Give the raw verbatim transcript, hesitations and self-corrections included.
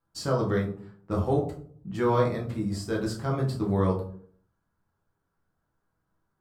celebrate the hope, joy, and peace that has come into the world.